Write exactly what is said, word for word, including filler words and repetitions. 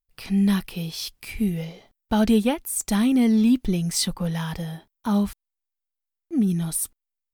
knackig, kühl. Bau dir jetzt deine Lieblingsschokolade auf Minus